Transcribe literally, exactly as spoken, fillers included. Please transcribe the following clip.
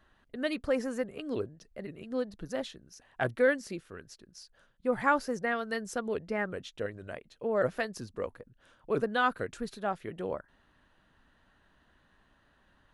In many places in England and in England's possessions, at Guernsey for instance, your house is now and then somewhat damaged during the night, or a fence is broken, or the knocker twisted off your door.